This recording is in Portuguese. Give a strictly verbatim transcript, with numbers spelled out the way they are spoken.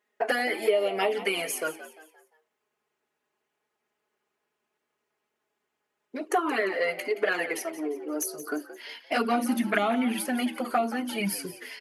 E ela é mais densa. Então, é, é equilibrada a questão do, do açúcar. Eu gosto de brownie justamente por causa disso.